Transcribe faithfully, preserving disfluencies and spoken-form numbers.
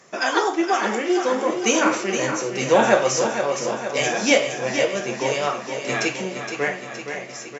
But a lot of people, I really don't know. They are freelancer. They don't have a side hustle. And yet, whenever they go out, they're taking Grab.